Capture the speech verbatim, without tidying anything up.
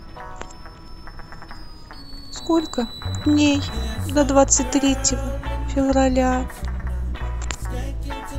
Сколько дней до двадцать третьего февраля?